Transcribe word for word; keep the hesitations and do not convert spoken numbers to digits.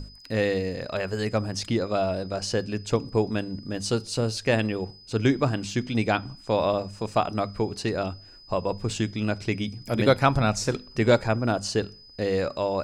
Øh, og jeg ved ikke, om hans gear var, var sat lidt tungt på, men, men så, så skal han jo, så løber han cyklen i gang for at få fart nok på til at hoppe op på cyklen og klikke i. Og det men, gør Campenaerts selv? Det gør Campenaerts selv. Øh, og